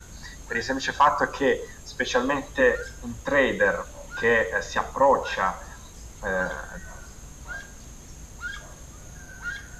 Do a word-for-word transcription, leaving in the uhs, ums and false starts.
per il semplice fatto che specialmente un trader che eh, si approccia eh,